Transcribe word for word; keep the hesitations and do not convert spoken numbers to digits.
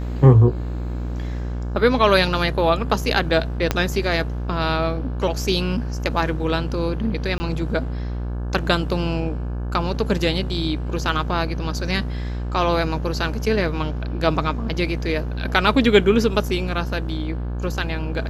Mhm. Tapi emang kalau yang namanya keuangan pasti ada deadline sih, kayak uh, closing setiap hari bulan tuh, dan itu emang juga tergantung kamu tuh kerjanya di perusahaan apa gitu. Maksudnya kalau emang perusahaan kecil ya emang gampang-gampang aja gitu ya. Karena aku juga dulu sempat sih ngerasa di perusahaan yang nggak